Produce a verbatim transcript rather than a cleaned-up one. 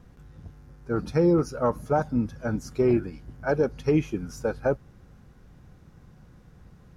Their tails are flattened and scaly, adaptations that help